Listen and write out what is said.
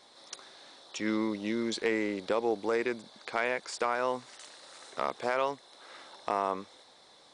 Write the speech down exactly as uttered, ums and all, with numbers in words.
to use a double-bladed kayak style uh, paddle. Um,